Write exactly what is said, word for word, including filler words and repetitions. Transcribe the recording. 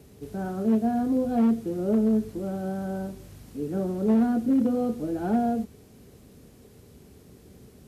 Parler d'amour est le soir, et l'on n'aura plus d'autre là.